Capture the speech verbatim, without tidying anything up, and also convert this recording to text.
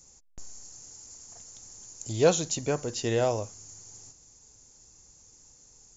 я же тебя потеряла